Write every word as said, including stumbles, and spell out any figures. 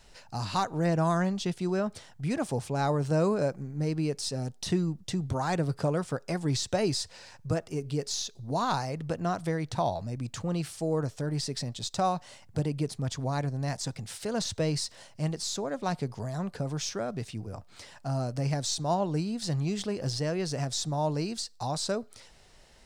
a hot red orange, if you will. Beautiful flower, though. Uh, maybe it's uh, too too bright of a color for every space, but it gets wide, but not very tall, maybe twenty-four to thirty-six inches tall, but it gets much wider than that, so it can fill a space, and it's sort of like a ground cover shrub, if you will. Uh, they have small leaves, and usually azaleas that have small leaves also